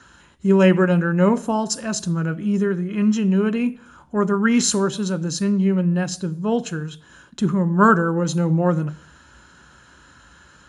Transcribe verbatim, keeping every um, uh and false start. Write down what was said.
He labored under no false estimate of either the ingenuity or the resources of this inhuman nest of vultures, to whom murder was no more than